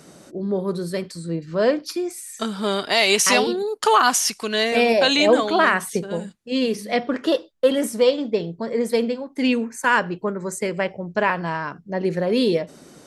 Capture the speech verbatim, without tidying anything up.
o Morro dos Ventos Uivantes. Aham. É, esse é Aí um clássico, né? Eu nunca é, li, é o não, mas. clássico. É. Isso, é porque eles vendem, eles vendem o trio, sabe? Quando você vai comprar na, na livraria.